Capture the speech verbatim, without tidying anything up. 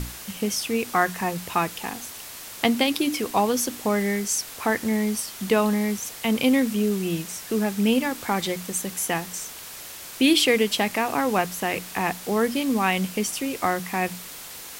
the History Archive podcast. And thank you to all the supporters, partners, donors, and interviewees who have made our project a success. Be sure to check out our website at oregon wine history archive